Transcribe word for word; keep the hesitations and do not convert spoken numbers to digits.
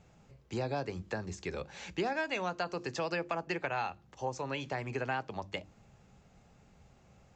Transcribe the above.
ビアガーデン行ったんですけど、ビアガーデン終わった後ってちょうど酔っ払ってるから、放送のいいタイミングだなと思って。